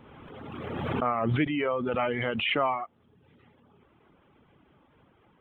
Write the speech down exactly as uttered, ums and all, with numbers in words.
uh, video that I had shot